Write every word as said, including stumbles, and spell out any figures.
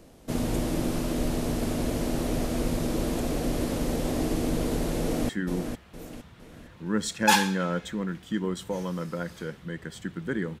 To risk having uh, two hundred kilos fall on my back to make a stupid video.